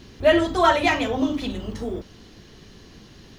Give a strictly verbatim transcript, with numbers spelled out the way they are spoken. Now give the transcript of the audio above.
แล้วรู้ตัวหรือยังเนี่ยว่ามึงผิดหรือมึงถูก